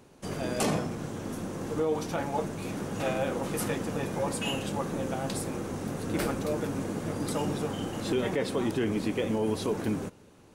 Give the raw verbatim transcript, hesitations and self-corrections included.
Um, we always try and work, uh, work as effectively as possible and just work in advance and keep on top, and it's always up. So I guess what you're doing is you're getting all the sort of con